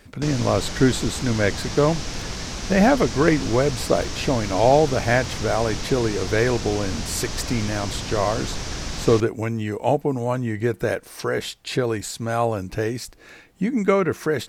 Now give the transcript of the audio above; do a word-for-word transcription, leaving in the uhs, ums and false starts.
in Las Cruces, New Mexico. They have a great website showing all the Hatch Valley chili available in sixteen ounce jars, so that when you open one you get that fresh chili smell and taste. You can go to fresh